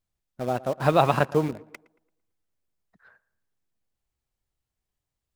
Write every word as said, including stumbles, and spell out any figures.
هبعت- هبقى ابعتهم لك.